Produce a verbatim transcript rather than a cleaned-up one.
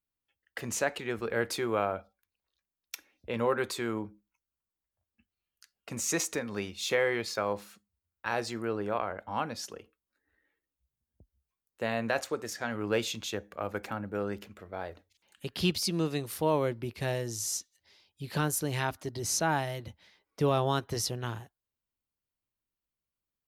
consecutively, or to, uh, in order to consistently share yourself as you really are, honestly, then that's what this kind of relationship of accountability can provide. It keeps you moving forward because you constantly have to decide, do I want this or not?